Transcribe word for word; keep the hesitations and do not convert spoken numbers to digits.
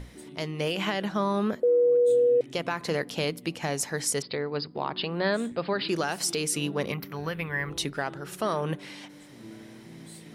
and they head home, get back to their kids because her sister was watching them. Before she left, Stacy went into the living room to grab her phone.